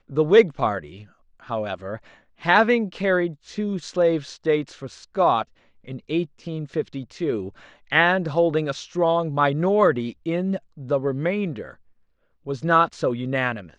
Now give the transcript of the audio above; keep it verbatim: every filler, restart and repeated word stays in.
The Whig Party, however, having carried two slave states for Scott in eighteen fifty-two and holding a strong minority in the remainder, was not so unanimous.